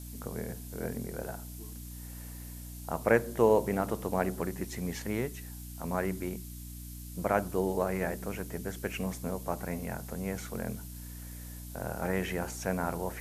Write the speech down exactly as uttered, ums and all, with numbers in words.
ako je veľmi veľa. A preto by na toto mali politici myslieť a mali by brať do úvahy aj to, že tie bezpečnostné opatrenia to nie sú len réžia, scenár vo